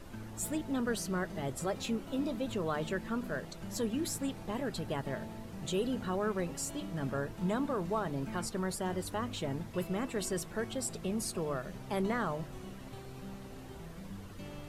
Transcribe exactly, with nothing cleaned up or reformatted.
Sleep Number smart beds let you individualize your comfort, so you sleep better together. J D Power ranks Sleep Number number one in customer satisfaction with mattresses purchased in-store. And now,